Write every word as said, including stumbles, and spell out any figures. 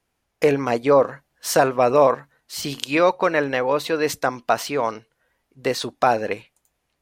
El mayor, Salvador, siguió con el negocio de estampación de su padre.